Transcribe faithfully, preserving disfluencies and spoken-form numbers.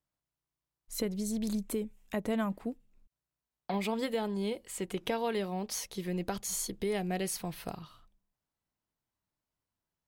Cette visibilité a-t-elle un coût ? En janvier dernier, c'était Carole Errante qui venait participer à Malaise Fanfare.